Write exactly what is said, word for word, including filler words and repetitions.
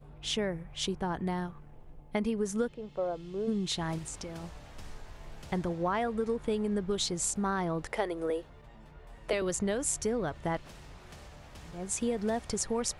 Sure, she thought now. And he was looking for a moonshine still. And the wild little thing in the bushes smiled cunningly. There was no still up that. As he had left his horse